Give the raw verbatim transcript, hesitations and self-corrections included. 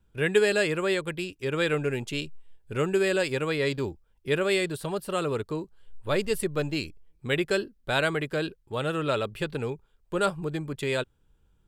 రెండువేల ఇరవై ఒకటి, ఇరవై రెండు నుంచి రెండువేల ఇరవై ఐదు, ఇరవై ఐదు సంవత్సరాల వరకు వైద్య సిబ్బంది మెడికల్, పారామెడికల్ వనరుల లభ్యతను పునః మదింపు చేయాలని